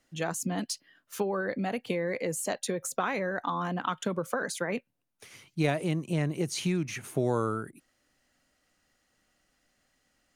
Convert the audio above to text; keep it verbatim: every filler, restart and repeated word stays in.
adjustment for Medicare is set to expire on October first, right? Yeah, and, and it's huge for